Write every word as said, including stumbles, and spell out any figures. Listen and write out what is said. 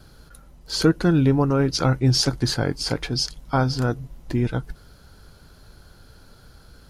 Certain limonoids are insecticides such as azadirachtin.